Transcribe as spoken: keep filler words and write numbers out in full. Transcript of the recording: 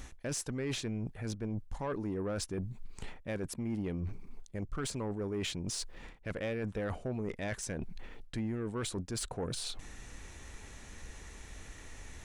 Estimation has been partly arrested at its medium, and personal relations have added their homely accent to universal discourse.